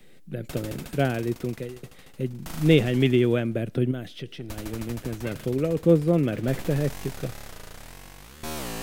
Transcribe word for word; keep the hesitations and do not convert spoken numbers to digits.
nem tudom én, ráállítunk egy, egy néhány millió embert, hogy más se csináljon, mint ezzel foglalkozzon, mert megtehetjük a